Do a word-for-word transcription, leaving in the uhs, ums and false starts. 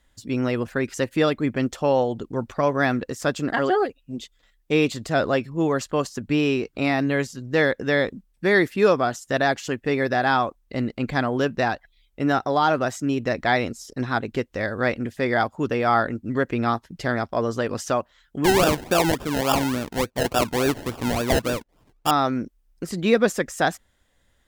being labeled free, because I feel like we've been told we're programmed at such an Absolutely. early age, age to tell, like who we're supposed to be, and there's there there very few of us that actually figure that out and, and kind of live that, and the, a lot of us need that guidance in how to get there, right, and to figure out who they are and ripping off and tearing off all those labels. So we will film it in alignment with our belief with the more little bit. Um, so do you have a success